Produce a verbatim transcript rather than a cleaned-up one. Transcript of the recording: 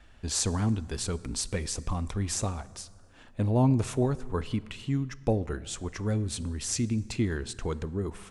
It surrounded this open space upon three sides, and along the fourth were heaped huge boulders which rose in receding tiers toward the roof.